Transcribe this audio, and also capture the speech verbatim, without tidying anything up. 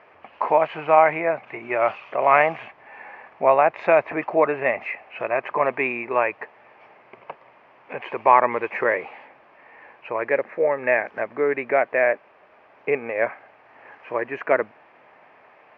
courses are here, the uh, the lines. Well, that's uh, three quarters inch, so that's going to be like, that's the bottom of the tray. So I got to form that, and I've already got that in there. So I just got to